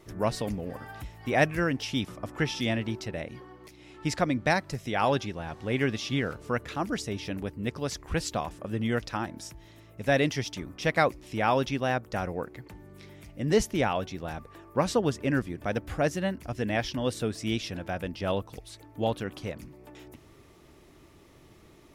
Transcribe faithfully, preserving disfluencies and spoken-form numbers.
Russell Moore, the editor-in-chief of Christianity Today. He's coming back to Theology Lab later this year for a conversation with Nicholas Kristof of the New York Times. If that interests you, check out theology lab dot org. In this Theology Lab, Russell was interviewed by the president of the National Association of Evangelicals, Walter Kim.